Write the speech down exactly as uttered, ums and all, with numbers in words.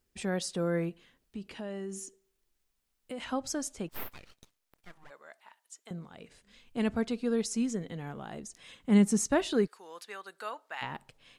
share our story because it helps us take where we're at in life, in a particular season in our lives. And it's especially cool to be able to go back